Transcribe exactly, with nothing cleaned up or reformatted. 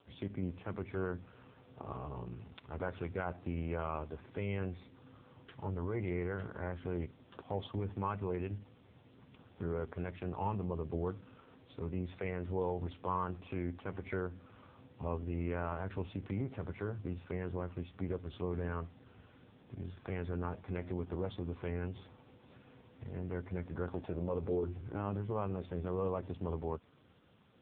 C P U temperature. Um, I've actually got the uh, the fans on the radiator are actually pulse width modulated through a connection on the motherboard. So these fans will respond to temperature of the uh, actual C P U temperature. These fans will actually speed up and slow down. These fans are not connected with the rest of the fans, and they're connected directly to the motherboard. Uh, there's a lot of nice things. I really like this motherboard.